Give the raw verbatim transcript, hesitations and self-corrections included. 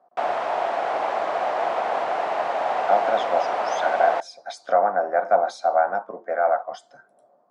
Altres gossos sagrats es troben al llarg de la sabana propera a la costa.